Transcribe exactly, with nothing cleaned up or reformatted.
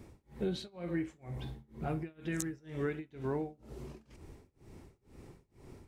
So I reformed. I've got everything ready to roll.